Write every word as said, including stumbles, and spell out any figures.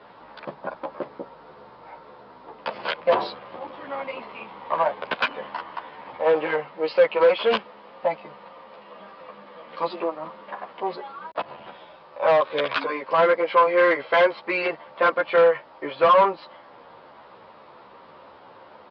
Yes. We'll turn on A C. All right. Okay. And your recirculation? Thank you. Close the door now. Close it. Okay, so your climate control here, your fan speed, temperature, your zones.